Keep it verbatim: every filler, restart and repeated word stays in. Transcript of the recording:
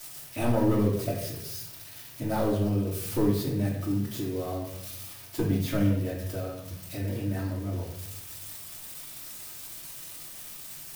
Amarillo, Texas, and I was one of the first in that group to uh, to be trained at uh, in, in Amarillo.